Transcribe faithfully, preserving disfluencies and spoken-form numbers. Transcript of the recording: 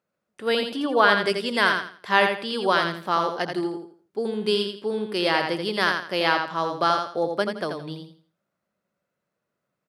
Twenty ꯋꯥꯟꯗꯒꯤꯅ thirty one ꯐꯥꯎ ꯑꯗꯨ ꯄꯨꯡꯗꯤ ꯄꯨꯡ ꯀꯌꯥꯗꯒꯤꯅ ꯀꯌꯥ ꯐꯥꯎꯕ ꯑꯣꯄꯟ ꯇꯧꯅꯤ?